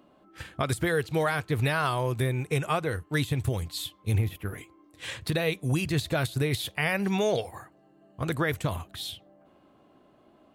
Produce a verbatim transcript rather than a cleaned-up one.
Are the spirits more active now than in other recent points in history? Today, we discuss this and more on the Grave Talks.